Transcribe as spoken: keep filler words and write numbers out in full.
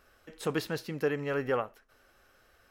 Co bychom s tím tedy měli dělat?